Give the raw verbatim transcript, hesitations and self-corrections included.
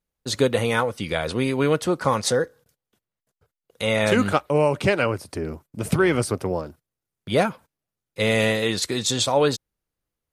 was good to hang out with you guys. We we went to a concert. And two con- well, Ken and I went to two. The three of us went to one. Yeah. And it's, it's just always